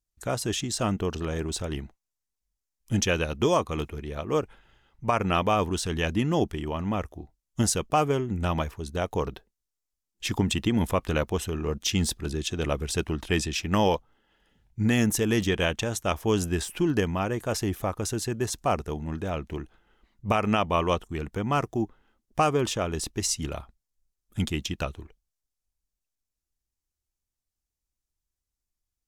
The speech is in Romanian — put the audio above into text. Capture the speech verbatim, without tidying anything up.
casă și s-a întors la Ierusalim. În cea de-a doua călătorie a lor, Barnaba a vrut să-l ia din nou pe Ioan Marcu, însă Pavel n-a mai fost de acord. Și cum citim în Faptele Apostolilor cincisprezece, de la versetul treizeci și nouă, neînțelegerea aceasta a fost destul de mare ca să-i facă să se despartă unul de altul. Barnaba a luat cu el pe Marcu, Pavel și-a ales pe Sila. Închei citatul.